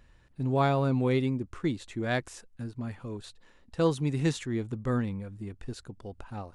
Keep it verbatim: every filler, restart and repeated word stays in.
And while I'm waiting, the priest who acts as my host tells me the history of the burning of the episcopal palace.